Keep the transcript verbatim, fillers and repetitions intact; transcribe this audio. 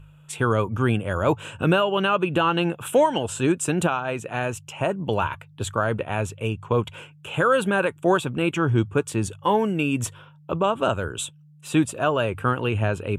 hero Green Arrow, Amell will now be donning formal suits and ties as Ted Black, described as a, quote, charismatic force of nature who puts his own needs above others. Suits L A currently has a